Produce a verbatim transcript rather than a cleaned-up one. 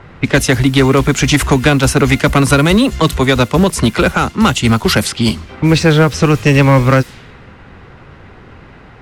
W kwalifikacjach Ligi Europy przeciwko Gandżasarowi Kapan z Armenii odpowiada pomocnik Lecha Maciej Makuszewski. Myślę, że absolutnie nie ma brać